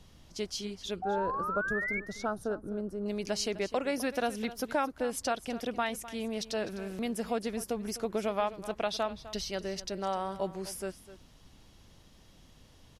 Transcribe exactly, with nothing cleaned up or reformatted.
dzieci, żeby zobaczyły w tym też szansę między innymi dla siebie. Organizuję teraz w lipcu kampy z Czarkiem Trybańskim, jeszcze w Międzychodzie, więc to blisko Gorzowa. Zapraszam. Wcześniej jadę jeszcze na obóz